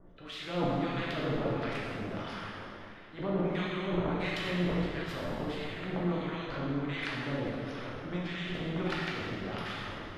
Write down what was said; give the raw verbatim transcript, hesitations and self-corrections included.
도시가 공격했다고 밝혔습니다. 이번 공격으로 마켓텐이 버티면서 도시 한 구역으로 건물이 감당되고 국민들이 공격했습니다.